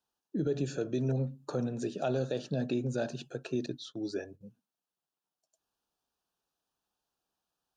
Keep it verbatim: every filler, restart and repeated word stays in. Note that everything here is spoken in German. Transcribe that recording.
Über die Verbindung können sich alle Rechner gegenseitig Pakete zusenden.